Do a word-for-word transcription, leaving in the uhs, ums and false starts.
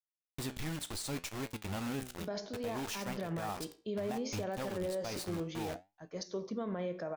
His appearance was so terrific and unearthly. Va estudiar art dramàtic i va iniciar la carrera de psicologia. Aquesta última mai acabà.